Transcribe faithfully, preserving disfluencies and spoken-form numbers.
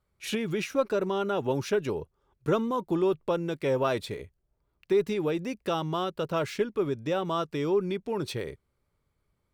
શ્રી વિશ્વકર્માના વંશજો, બ્રહ્મકુલોત્પન્ન કહેવાય છે, તેથી વૈદિક કામમાં તથા શિલ્પવિદ્યામાં તેઓ નિપુણ છે.